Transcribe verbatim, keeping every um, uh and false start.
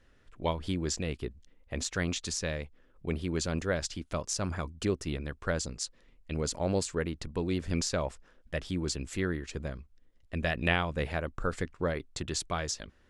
while he was naked, and strange to say, when he was undressed he felt somehow guilty in their presence, and was almost ready to believe himself that he was inferior to them, and that now they had a perfect right to despise him.